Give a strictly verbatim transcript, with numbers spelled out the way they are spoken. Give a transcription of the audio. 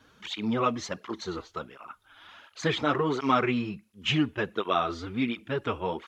Přiměla by se, proč se zastavila. Slečna Rosemary Gilpettová z Willy Petterhof